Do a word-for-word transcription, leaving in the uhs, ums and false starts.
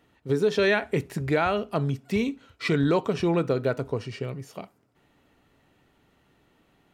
וזה שהיה אתגר אמיתי שלא קשור לדרגת הקושי של המשחק.